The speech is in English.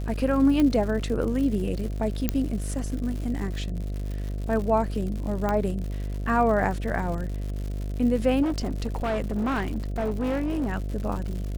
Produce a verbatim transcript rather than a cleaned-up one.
I could only endeavor to alleviate it by keeping incessantly in action, by walking or riding, hour after hour, in the vain attempt to quiet the mind by wearying out the body.